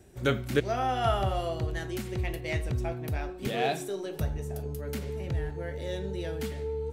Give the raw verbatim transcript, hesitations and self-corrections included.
The, the Whoa! Now these are the kind of bands I'm talking about. People yeah. still live like this out in Brooklyn. Hey man, we're in the ocean.